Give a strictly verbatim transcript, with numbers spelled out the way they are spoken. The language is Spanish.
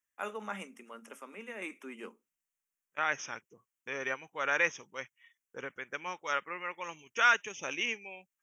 Algo más íntimo entre familia y tú y yo. Ah, exacto. Deberíamos cuadrar eso, pues. De repente vamos a cuadrar primero con los muchachos, salimos,